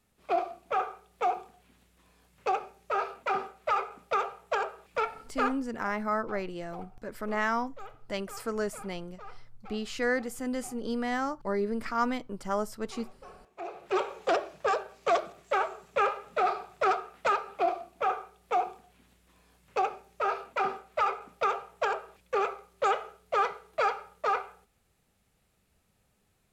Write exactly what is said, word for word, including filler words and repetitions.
iTunes and iHeartRadio. But for now, thanks for listening. Be sure to send us an email or even comment and tell us what you think.